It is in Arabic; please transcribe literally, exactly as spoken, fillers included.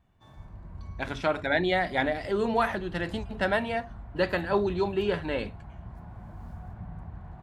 اخر شهر تمانية، يعني يوم واحد وتلاتين تمانية ده كان اول يوم ليا هناك.